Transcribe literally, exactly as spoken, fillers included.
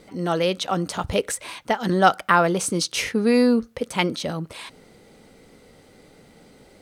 knowledge on topics that unlock our listeners' true potential.